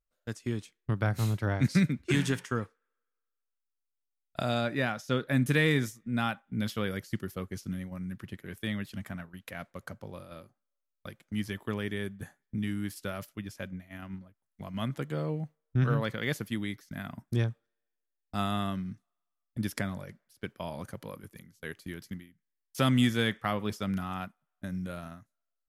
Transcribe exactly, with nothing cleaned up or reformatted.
That's huge. We're back on the tracks. Huge if true. Uh, yeah. So, and today is not necessarily like super focused on any one particular thing. We're just going to kind of recap a couple of like music related news stuff. We just had NAMM like a month ago, mm-hmm. or like, I guess a few weeks now. Yeah. Um, and just kind of like spitball a couple other things there too. It's going to be some music, probably some not. And, uh,